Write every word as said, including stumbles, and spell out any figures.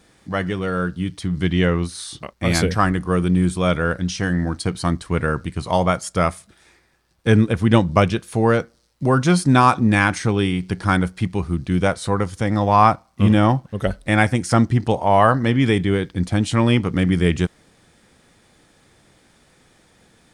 regular YouTube videos and trying to grow the newsletter and sharing more tips on Twitter, because all that stuff, and if we don't budget for it, we're just not naturally the kind of people who do that sort of thing a lot, you mm. know? Okay. And I think some people are. Maybe they do it intentionally, but maybe they just